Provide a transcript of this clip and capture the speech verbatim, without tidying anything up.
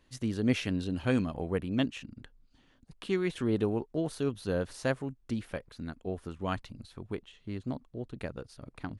these emissions in Homer already mentioned, the curious reader will also observe several defects in that author's writings for which he is not altogether so accountable.